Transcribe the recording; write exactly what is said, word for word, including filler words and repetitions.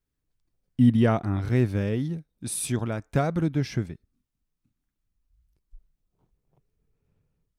Il y a un réveil sur la table de chevet.